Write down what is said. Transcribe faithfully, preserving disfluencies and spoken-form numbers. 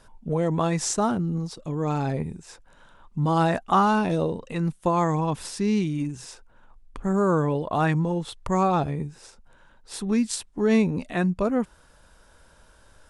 where my sons arise, my isle in far-off seas, pearl I most prize, sweet spring and butterfly.